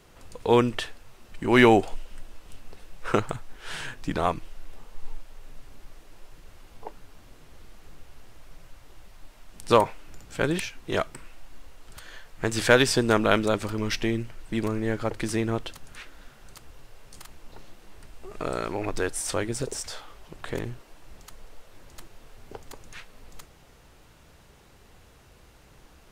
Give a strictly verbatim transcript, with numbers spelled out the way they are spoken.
und Jojo. Die Namen. So, fertig? Ja. Wenn sie fertig sind, dann bleiben sie einfach immer stehen, wie man ja gerade gesehen hat. Äh, warum hat er jetzt zwei gesetzt? Okay.